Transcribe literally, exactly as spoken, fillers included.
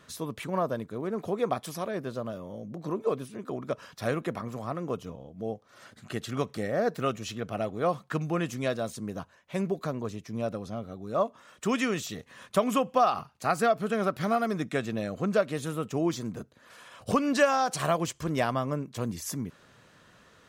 있어도 피곤하다니까요. 왜냐면 거기에 맞춰 살아야 되잖아요. 뭐 그런 게 어디 있습니까? 우리가 자유롭게 방송하는 거죠. 뭐 이렇게 즐겁게 들어주시길 바라고요. 근본이 중요하지 않습니다. 행복한 것이 중요하다고 생각하고요. 조지훈 씨, 정수 오빠 자세와 표정에서 편안함이 느껴지네요. 혼자 계셔서 좋으신 듯. 혼자 잘하고 싶은 야망은 전 있습니다.